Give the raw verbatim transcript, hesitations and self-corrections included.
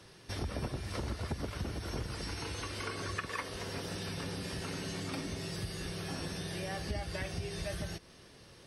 यहाँ से आप बैंक डील कर सकते हैं।